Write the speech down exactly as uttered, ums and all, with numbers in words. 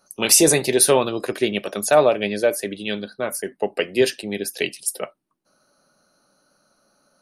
Мы все заинтересованы в укреплении потенциала Организации Объединенных Наций по поддержке миростроительства.